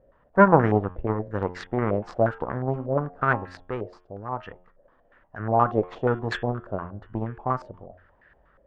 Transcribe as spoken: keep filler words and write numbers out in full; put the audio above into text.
Formerly it appeared that experience left only one kind of space to logic, and logic showed this one kind to be impossible.